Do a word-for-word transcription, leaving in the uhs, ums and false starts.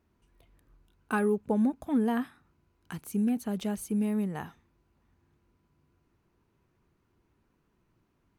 àròpọ̀ mọ́kànlá àti mẹ́ta já sí mẹ́rìnlá.